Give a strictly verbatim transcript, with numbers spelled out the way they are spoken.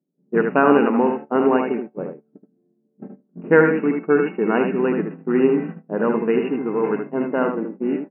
They are found in a most unlikely place. Carelessly perched in isolated streams at elevations of over ten thousand feet,